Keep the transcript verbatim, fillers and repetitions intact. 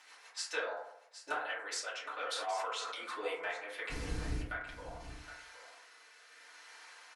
Still, not every such eclipse offers an equally magnificent spectacle.